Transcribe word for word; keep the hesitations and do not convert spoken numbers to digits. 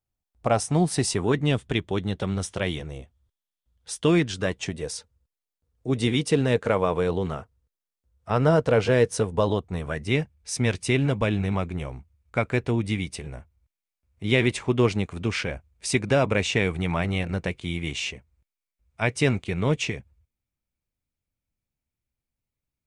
Проснулся сегодня в приподнятом настроении. Стоит ждать чудес. Удивительная кровавая луна. Она отражается в болотной воде смертельно больным огнем. Как это удивительно. Я ведь художник в душе, всегда обращаю внимание на такие вещи. Оттенки ночи,